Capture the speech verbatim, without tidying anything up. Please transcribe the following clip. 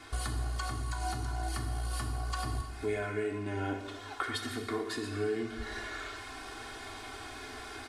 We are in uh, Christopher Brooks's room.